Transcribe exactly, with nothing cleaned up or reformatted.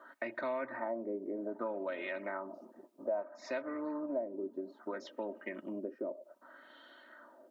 A card hanging in the doorway announced that several languages were spoken in the shop.